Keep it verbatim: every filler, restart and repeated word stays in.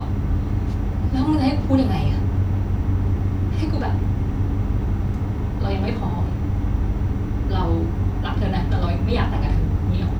แล้วมึงจะให้พูดยังไงอะให้กูแบบเรายังไม่พร้อมเรารักเธอนะแต่เราไม่อยากแต่งกับเธอนี่หรอ